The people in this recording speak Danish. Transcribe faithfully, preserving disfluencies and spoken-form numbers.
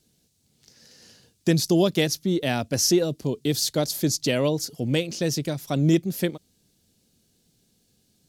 Den store Gatsby er baseret på F. Scott Fitzgeralds romanklassiker fra nitten femogfirs.